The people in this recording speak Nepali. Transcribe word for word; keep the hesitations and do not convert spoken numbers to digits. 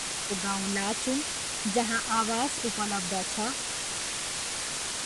गाउँ लाचुङ जहाँ आवास उपलब्ध छ।